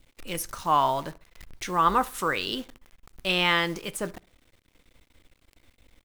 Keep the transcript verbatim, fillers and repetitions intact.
is called Drama Free, and it's a